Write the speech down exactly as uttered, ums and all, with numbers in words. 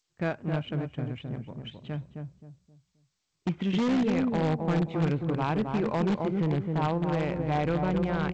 наша вечераšnja gošća. Istraživanje o kojem ćemo razgovarati odnosi se na stavove verovanja